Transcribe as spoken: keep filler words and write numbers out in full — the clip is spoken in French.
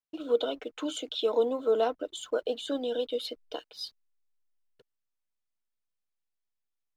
Il voudrait que tout ce qui est renouvelable soit exonéré de cette taxe.